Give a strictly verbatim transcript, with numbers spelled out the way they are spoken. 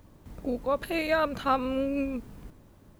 กูก็พยายามทำ